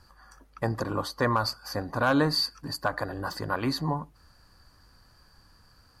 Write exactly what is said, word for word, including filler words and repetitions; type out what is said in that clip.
Entre los temas centrales destacan el nacionalismo